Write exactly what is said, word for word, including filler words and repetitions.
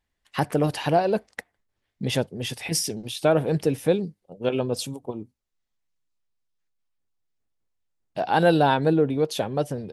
حتى لو اتحرق لك مش هت... مش هتحس، مش هتعرف قيمة الفيلم غير لما تشوفه كله. انا اللي هعمل له ريواتش عامة